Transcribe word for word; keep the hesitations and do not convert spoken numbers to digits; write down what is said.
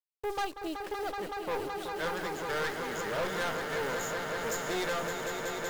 Who might be commitment pose? Everything's very easy. All you have to do is just feed them.